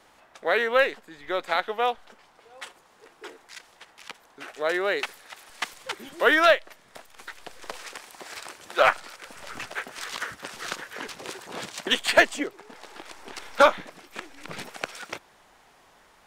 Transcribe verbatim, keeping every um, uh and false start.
Why are you late? Did you go to Taco Bell? No. Why are you late? Why are you late? Ah. Did he catch you? Huh.